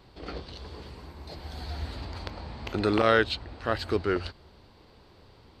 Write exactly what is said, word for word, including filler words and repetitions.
and a large practical boot.